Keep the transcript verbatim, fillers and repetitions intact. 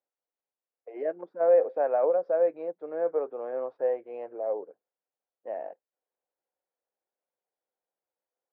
Ella no sabe, o sea, Laura sabe quién es tu novio, pero tu novio no sabe quién es Laura. Ya,